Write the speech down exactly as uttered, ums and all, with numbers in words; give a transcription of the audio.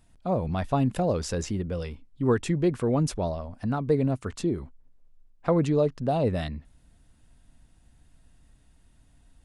"Oh, my fine fellow," says he to Billy, "you are too big for one swallow, and not big enough for two. How would you like to die, then?"